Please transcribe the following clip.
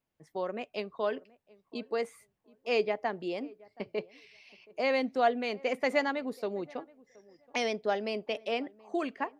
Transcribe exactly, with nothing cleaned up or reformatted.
transforme en Hulk y pues ella también, eventualmente, esta escena me gustó mucho, eventualmente en Hulka,